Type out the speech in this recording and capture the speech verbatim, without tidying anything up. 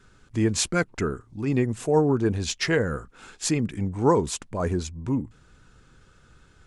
The inspector, leaning forward in his chair, seemed engrossed by his boot.